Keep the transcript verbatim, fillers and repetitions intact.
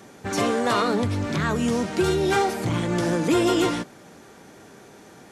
Too long, now you'll be your family.